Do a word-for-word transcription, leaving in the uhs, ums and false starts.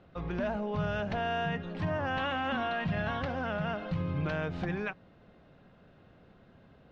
بلهوها التانا ما في